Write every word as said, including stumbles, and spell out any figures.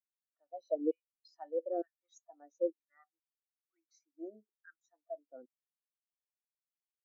Cada gener celebra la festa major d'hivern coincidint amb Sant Antoni.